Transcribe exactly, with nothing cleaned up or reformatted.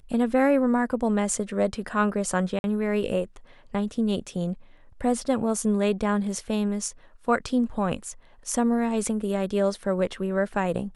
In a very remarkable message read to Congress on January eighth, nineteen eighteen, President Wilson laid down his famous fourteen points, summarizing the ideals for which we were fighting.